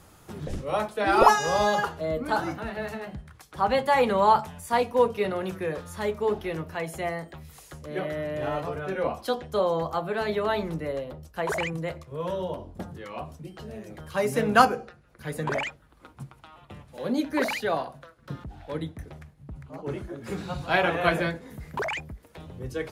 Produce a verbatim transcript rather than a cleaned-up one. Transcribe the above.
うわ来たよ。えー、た食べたいのは最高級のお肉、最高級の海鮮。えー、ちょっと油弱いんで海鮮で。海鮮ラブ、海鮮で。お肉っしょ。お肉。お肉。あいらの海鮮。めちゃくちゃ